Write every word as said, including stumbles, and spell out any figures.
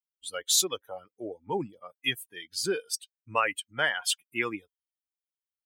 like silicon or ammonia, if they exist, might mask alien.